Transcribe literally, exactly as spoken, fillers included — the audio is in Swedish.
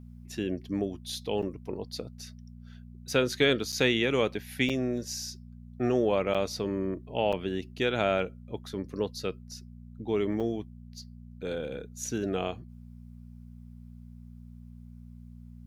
legitimt motstånd på något sätt. Sen ska jag ändå säga då att det finns några som avviker här och som på något sätt går emot eh, sina